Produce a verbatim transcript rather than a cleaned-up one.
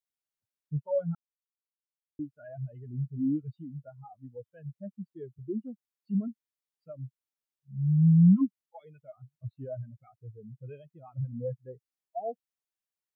Forstår jeg så er jeg her ikke alene, fordi ude i regien, der har vi vores fantastiske producer, Simon, som nu går ind ad døren og siger, at han er klar til at sende. Så det er rigtig rart, at han er med os i dag. Og